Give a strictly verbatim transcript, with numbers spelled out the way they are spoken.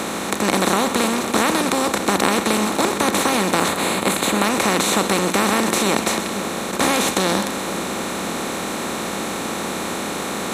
In Raubling, Brandenburg, Bad Aibling und Bad Feilenbach ist Schmankerl-Shopping garantiert. Rechte.